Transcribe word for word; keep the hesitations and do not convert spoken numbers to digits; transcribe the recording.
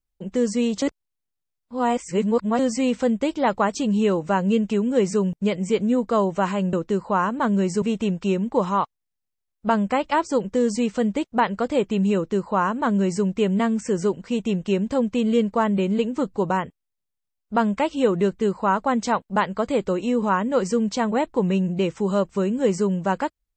Tư duy chất. Tư duy phân tích là quá trình hiểu và nghiên cứu người dùng, nhận diện nhu cầu và hành động từ khóa mà người dùng vi tìm kiếm của họ. Bằng cách áp dụng tư duy phân tích, bạn có thể tìm hiểu từ khóa mà người dùng tiềm năng sử dụng khi tìm kiếm thông tin liên quan đến lĩnh vực của bạn. Bằng cách hiểu được từ khóa quan trọng, bạn có thể tối ưu hóa nội dung trang web của mình để phù hợp với người dùng và các